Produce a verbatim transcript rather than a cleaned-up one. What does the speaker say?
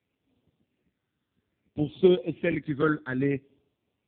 pour ceux et celles qui veulent aller